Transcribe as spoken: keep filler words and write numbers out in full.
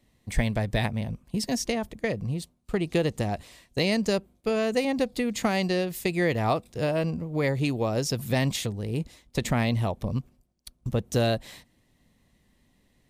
trained by Batman. He's going to stay off the grid, and he's pretty good at that. They end up uh, they end up do trying to figure it out uh, where he was eventually to try and help him. But uh,